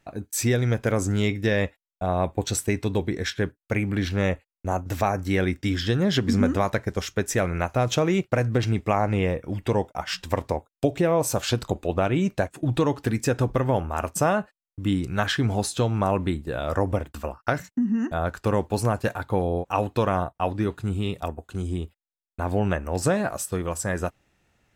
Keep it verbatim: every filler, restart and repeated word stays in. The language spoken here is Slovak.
cielime teraz niekde uh, počas tejto doby ešte približne na dva diely týždenne, že by sme mm-hmm. dva takéto špeciálne natáčali. Predbežný plán je útorok a štvrtok. Pokiaľ sa všetko podarí, tak v útorok tridsiateho prvého marca by našim hosťom mal byť Robert Vlách, mm-hmm. ktorého poznáte ako autora audioknihy alebo knihy Na voľné noze a stojí vlastne aj za